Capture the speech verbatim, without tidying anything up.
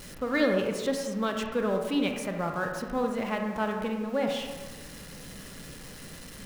But really, it's just as much good old Phoenix, said Robert. Suppose it hadn't thought of getting the wish.